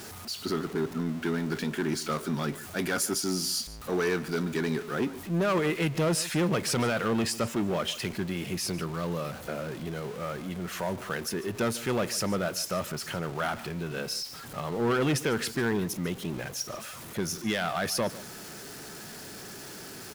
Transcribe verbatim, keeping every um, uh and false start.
specifically with them doing the Tinkerty stuff, and like, I guess this is a way of them getting it right? No, it, it does feel like some of that early stuff we watched, Tinkerty, Hey Cinderella, uh, you know, uh, even Frog Prince, it, it does feel like some of that stuff is kind of wrapped into this, um, or at least their experience making that stuff. Because, yeah, I saw